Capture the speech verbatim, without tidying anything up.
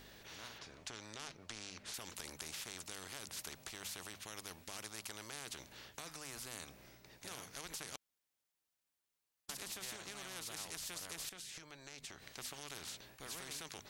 to not be something. They shave their heads. They pierce every part of their body they can imagine. Ugly as in. No, I wouldn't say ugly. It's just, yeah, you know, it is. It's, it's just, it's just human nature. That's all it is. But it's really, very simple.